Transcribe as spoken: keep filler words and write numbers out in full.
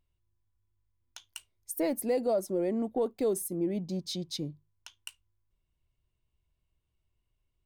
Steeti Lagos nwere nnukwu oke osimiri dị iche iche.